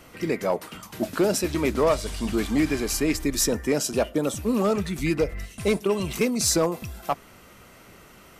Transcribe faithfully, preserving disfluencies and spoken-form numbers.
Que legal. O câncer de uma idosa que em dois mil e dezesseis teve sentença de apenas um ano de vida entrou em remissão